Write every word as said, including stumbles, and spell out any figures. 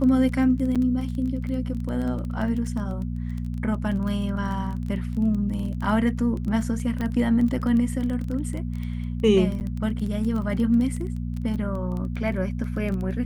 como de cambio de mi imagen, yo creo que puedo haber usado ropa nueva, perfume. Ahora tú me asocias rápidamente con ese olor dulce, Sí. eh, porque ya llevo varios meses, pero claro, esto fue muy